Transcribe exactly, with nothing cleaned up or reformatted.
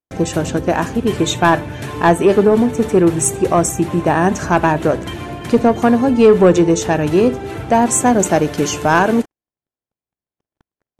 اغتشاشات اخیر کشور از اقدامات تروریستی آسیب دیده‌اند خبر داد. کتابخانه‌های واجد شرایط در سراسر کشور